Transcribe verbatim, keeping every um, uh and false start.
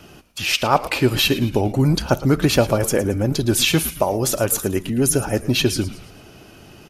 Die Stabkirche in Burgund hat möglicherweise Elemente des Schiffbaus als religiöse heidnische Symbole.